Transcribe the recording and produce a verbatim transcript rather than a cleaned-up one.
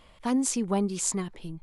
Fancy Wendy snapping,